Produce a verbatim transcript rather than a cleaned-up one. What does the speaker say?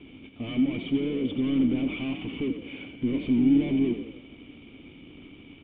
Um, I swear it was grown about half a foot. We've got some lovely